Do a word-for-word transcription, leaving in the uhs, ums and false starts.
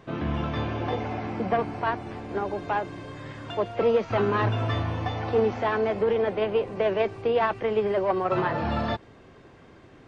Дълг пат, много пат, от тридесет март, ки ми саме дури на девети април излегло романи.